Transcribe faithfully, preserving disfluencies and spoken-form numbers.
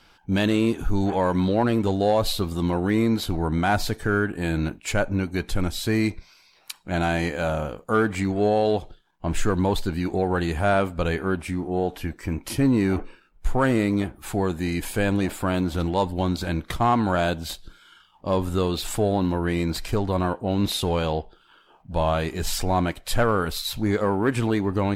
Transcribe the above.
many who are mourning the loss of the Marines who were massacred in Chattanooga, Tennessee. And I uh, urge you all, I'm sure most of you already have, but I urge you all to continue praying for the family, friends, and loved ones and comrades of those fallen Marines killed on our own soil by Islamic terrorists. We originally were going